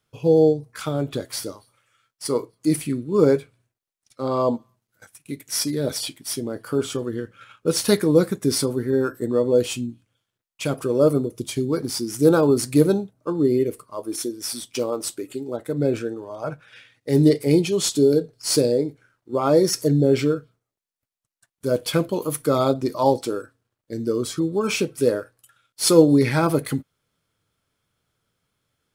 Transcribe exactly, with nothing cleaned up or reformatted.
whole context though. So if you would, um, I think you can see, yes, you can see my cursor over here. Let's take a look at this over here in Revelation chapter eleven with the two witnesses. Then I was given a reed, obviously this is John speaking, like a measuring rod, and the angel stood saying, rise and measure the temple of God, the altar, and those who worship there. So we have a